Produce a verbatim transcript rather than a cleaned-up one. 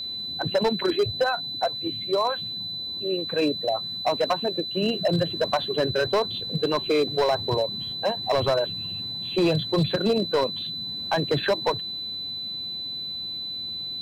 Em sembla un projecte ambiciós i increïble. El que passa que aquí hem de ser capaços entre tots de no fer volar coloms. Eh? Aleshores, si ens concernim tots en què això pot